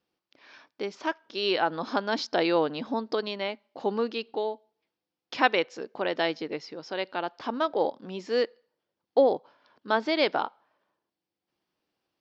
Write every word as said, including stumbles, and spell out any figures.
で、さっきあの話したように、本当にね、小麦粉、キャベツ、これ大事ですよ。それから卵、水を混ぜれば